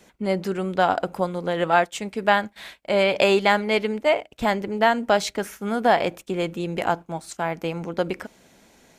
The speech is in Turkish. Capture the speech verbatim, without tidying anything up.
ne durumda konuları var. Çünkü ben e, eylemlerimde kendimden başkasını da etkilediğim bir atmosferdeyim. Burada bir